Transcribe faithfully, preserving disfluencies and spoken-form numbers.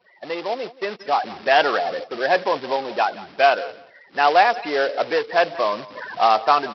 And they've only since gotten better at it. So their headphones have only gotten better. Now, last year, Abyss Headphones, uh, founded